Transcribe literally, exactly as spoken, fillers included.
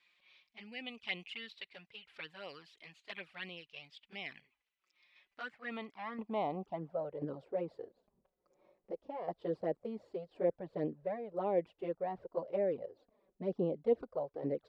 and women can choose to compete for those instead of running against men. Both women and men can vote in those races. The catch is that these seats represent very large geographical areas, making it difficult and expensive